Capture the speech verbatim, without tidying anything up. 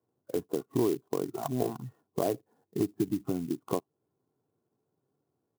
Esther Fluid, for example, yeah. right? It's a different discussion.